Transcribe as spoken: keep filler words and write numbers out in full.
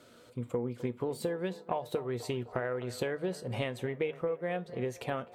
Looking for weekly pool service? Also receive priority service, enhanced rebate programs, a discount